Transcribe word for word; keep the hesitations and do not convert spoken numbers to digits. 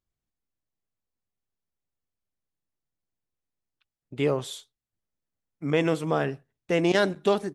Dios, menos mal. Tenían dos,